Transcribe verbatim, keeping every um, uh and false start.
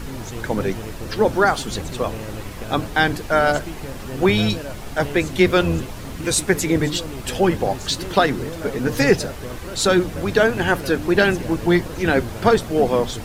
comedy. Rob Rouse was in as well. Um, and uh, we have been given the Spitting Image toy box to play with, but in the theatre. So we don't have to. We don't. We, you know, post Warhorse